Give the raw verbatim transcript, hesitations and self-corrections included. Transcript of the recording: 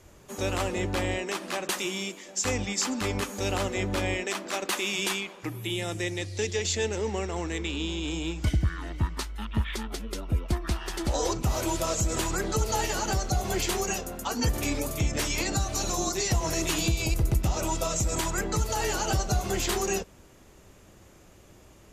मित्राने बैन करती सहेली सुनी मित्राने बैन करती टुट्टियां दे नित जशन मनाउणे नी ओ दारू दा सरूर डोला यारां दा मशहूर अनट्टी लुट्टी दे ये ना गलों दे आउणे नी दारू दा सरूर डोला यारां दा मशहूर।